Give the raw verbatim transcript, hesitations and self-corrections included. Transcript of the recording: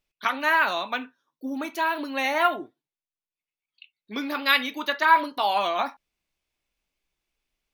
ครั้งหน้าเหรอมันกูไม่จ้างมึงแล้วมึงทำงานอย่างนี้กูจะจ้างมึงต่อเหรอ